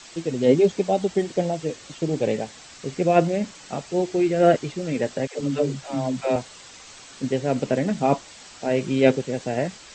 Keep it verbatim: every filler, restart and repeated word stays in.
तो चली जाएगी, उसके बाद तो प्रिंट करना से शुरू करेगा। उसके बाद में आपको कोई ज़्यादा इशू नहीं रहता है कि मतलब आपका जैसा आप बता रहे हैं ना हाफ आएगी या कुछ ऐसा है।